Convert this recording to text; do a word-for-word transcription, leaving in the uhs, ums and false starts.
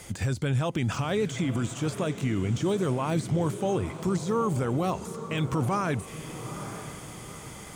has been helping high achievers just like you enjoy their lives more fully, preserve their wealth, and provide